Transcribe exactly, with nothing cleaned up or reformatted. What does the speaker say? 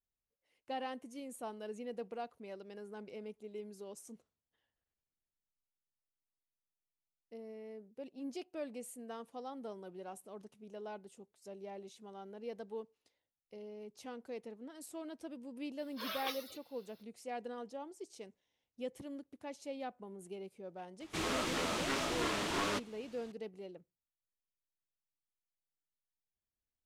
Garantici insanlarız. Yine de bırakmayalım. En azından bir emekliliğimiz olsun. Ee, böyle İncek bölgesinden falan da alınabilir aslında. Oradaki villalar da çok güzel yerleşim alanları ya da bu e, Çankaya tarafından. E, sonra tabii bu villanın giderleri çok olacak. Lüks yerden alacağımız için yatırımlık birkaç şey yapmamız gerekiyor bence ki böylelikle e, villayı döndürebilelim.